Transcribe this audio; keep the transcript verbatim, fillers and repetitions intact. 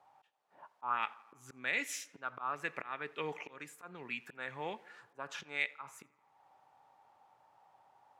A zmes na báze práve toho chloristanu lítneho začne asi